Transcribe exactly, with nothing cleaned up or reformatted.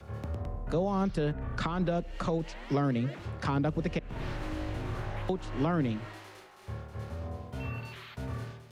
Go on to Conduct Coach Learning, Conduct with the K, Coach Learning.